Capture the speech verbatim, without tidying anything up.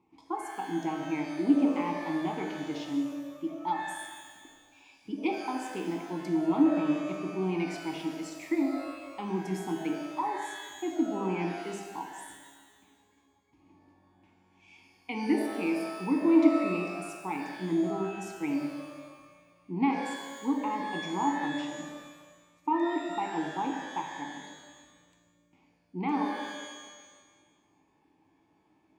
plus button down here, we can add another condition, the else. The if-else statement will do one thing if the Boolean expression is true, and will do something else if the Boolean is false. In this case, we're going to create a sprite in the middle of the screen. Next, we'll add a draw function, followed by a white background. Now,